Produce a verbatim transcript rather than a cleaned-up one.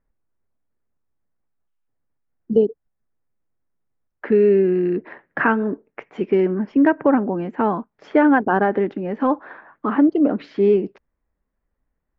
네. 그 강 그 지금 싱가포르 항공에서 취향한 나라들 중에서 어 한두 명씩